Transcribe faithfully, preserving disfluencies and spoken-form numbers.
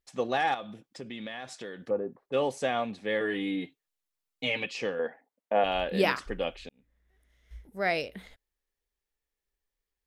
to the lab to be mastered, but it still sounds very amateur uh, in yeah. its production. Right.